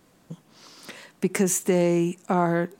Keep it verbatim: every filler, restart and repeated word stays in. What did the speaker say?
because they are